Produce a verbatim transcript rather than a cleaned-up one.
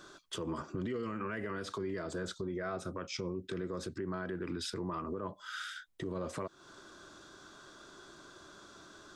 insomma, non dico che non è che non esco di casa, esco di casa, faccio tutte le cose primarie dell'essere umano, però tipo vado a fare